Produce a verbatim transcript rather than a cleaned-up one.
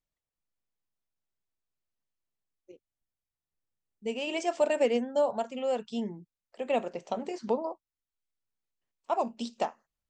Sí. ¿De qué iglesia fue reverendo Martin Luther King? Creo que era protestante, supongo. Ah, bautista.